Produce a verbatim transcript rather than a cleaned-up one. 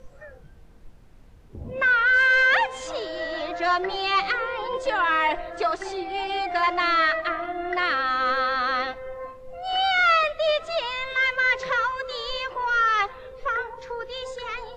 拿起这面卷儿就许个难难，念的进来嘛，愁的欢，放出的闲